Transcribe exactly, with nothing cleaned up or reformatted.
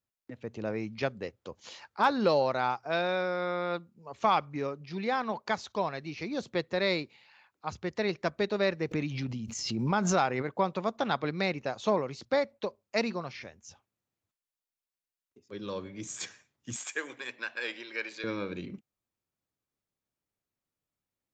In effetti l'avevi già detto. Allora, eh, Fabio, Giuliano Cascone dice: io aspetterei, aspetterei il tappeto verde per i giudizi. Mazzarri, per quanto fatto a Napoli, merita solo rispetto e riconoscenza. Poi logo, chi stai unendo, chi lo riceveva prima.